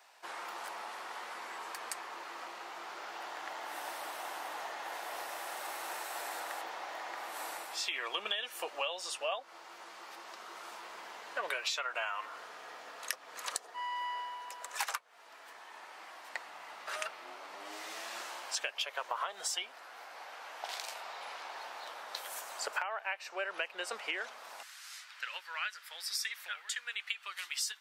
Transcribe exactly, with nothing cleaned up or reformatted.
See your illuminated footwells as well. Then we're going to shut her down. Just going to check out behind the seat. It's a power actuator mechanism here that overrides and folds the seat forward. Not too many people are going to be sitting